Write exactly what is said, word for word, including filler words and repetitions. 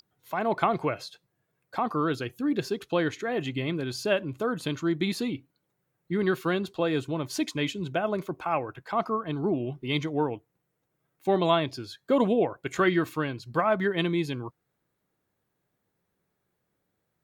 Final Conquest. Conqueror is a three to six player strategy game that is set in third century B C. You and your friends play as one of six nations battling for power to conquer and rule the ancient world. Form alliances, go to war, betray your friends, bribe your enemies, and